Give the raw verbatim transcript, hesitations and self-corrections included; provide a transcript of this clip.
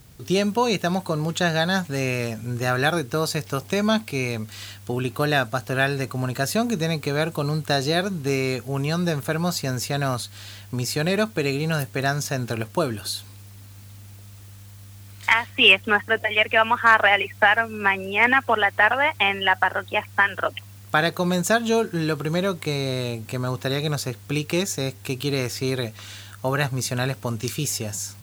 tiempo y estamos con muchas ganas de, de hablar de todos estos temas que publicó la Pastoral de Comunicación, que tienen que ver con un taller de unión de enfermos y ancianos misioneros, peregrinos de esperanza entre los pueblos. Así es, nuestro taller que vamos a realizar mañana por la tarde en la parroquia San Roque. Para comenzar, yo lo primero que, que me gustaría que nos expliques es qué quiere decir obras misionales pontificias.